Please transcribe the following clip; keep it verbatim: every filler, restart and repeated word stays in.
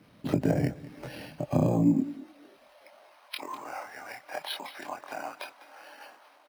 a day. Um, how do you make that something like that?